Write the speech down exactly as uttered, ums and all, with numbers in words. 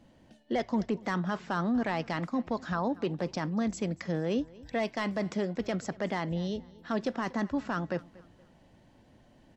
และคงติดตามรับฟังรายการของพวกเขาเป็นประจำเหมือนเช่นเคยรายการบันเทิงประจำสัปดาห์นี้เฮาจะพาท่านผู้ฟังไป